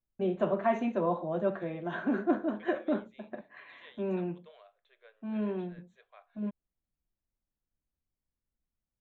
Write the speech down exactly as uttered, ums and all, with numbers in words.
你怎么开心怎么活就可以了。对，我已经已经想不嗯动了，这个你的人生的嗯计划。嗯。